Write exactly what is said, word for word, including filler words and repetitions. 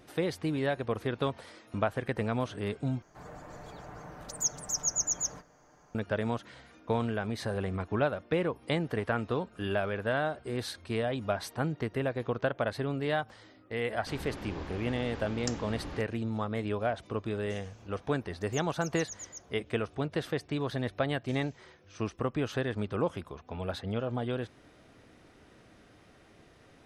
festividad que, por cierto, va a hacer que tengamos eh, un... Conectaremos con la Misa de la Inmaculada, pero entre tanto la verdad es que hay bastante tela que cortar para ser un día eh, así festivo, que viene también con este ritmo a medio gas propio de los puentes. Decíamos antes eh, que los puentes festivos en España tienen sus propios seres mitológicos, como las señoras mayores